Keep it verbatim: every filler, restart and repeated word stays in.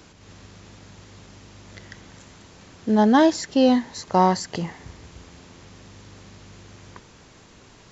нанайские сказки